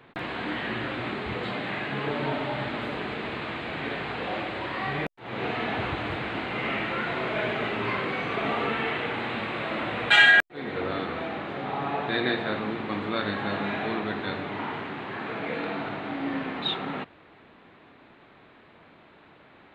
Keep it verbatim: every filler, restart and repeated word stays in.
తేనేశారు, పంచదార వేశారు, పూలు పెట్టారు.